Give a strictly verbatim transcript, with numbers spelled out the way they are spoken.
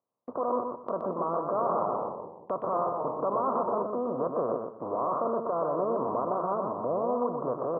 परं प्रतिमार्गाः तथा उत्तमाः सन्ति यत् वाहनचालने मनः मोमुद्यते।